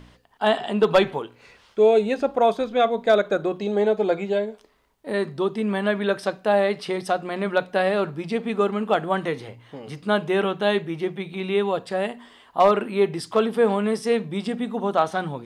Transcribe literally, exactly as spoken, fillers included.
and the bipole. तो ये सब प्रोसेस में आपको क्या लगता है, दो तीन महीना तो लग ही जाएगा? दो तीन महीना भी लग सकता है, छः सात महीने भी लगता है। और बीजेपी गवर्नमेंट को एडवांटेज है, जितना देर होता है बीजेपी के लिए वो अच्छा है। और ये डिस्क्वालीफाई होने से बीजेपी को बहुत आसान हो गया।